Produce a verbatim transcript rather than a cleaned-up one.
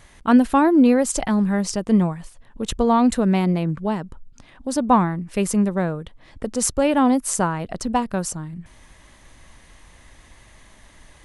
On the farm nearest to Elmhurst at the north, which belonged to a man named Webb, was a barn facing the road that displayed on its side a tobacco sign.